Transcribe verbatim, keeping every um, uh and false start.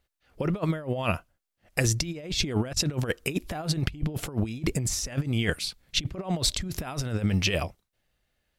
What about marijuana? As D A, she arrested over eight thousand people for weed in seven years. She put almost two thousand of them in jail.